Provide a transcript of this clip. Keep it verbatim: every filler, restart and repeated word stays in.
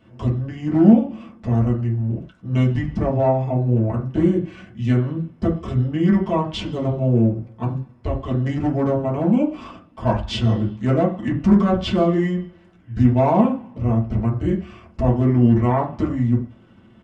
కన్నీరు పారనిమ్ము. నది ప్రవాహము అంటే ఎంత కన్నీరు కార్చగలమో అంత కన్నీరు కూడా మనము కార్చాలి. ఎలా ఎప్పుడు కార్చాలి? దివా రాత్రం అంటే పగలు రాత్రి